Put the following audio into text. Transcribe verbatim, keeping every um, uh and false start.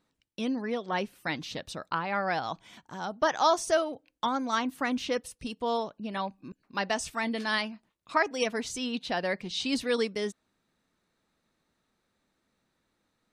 in real life friendships, or I R L, uh, but also online friendships. People, you know, my best friend and I hardly ever see each other because she's really busy.